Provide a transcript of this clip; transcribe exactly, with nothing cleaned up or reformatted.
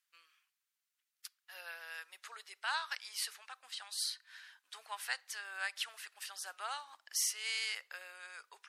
Euh, mais pour le départ, ils ne se font pas confiance. Donc en fait, euh, à qui on fait confiance d'abord, c'est euh, aux